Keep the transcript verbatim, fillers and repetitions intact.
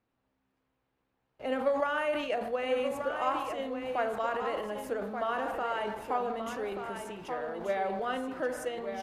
In a variety of ways, but often quite a lot of it in a sort of modified parliamentary procedure, where one person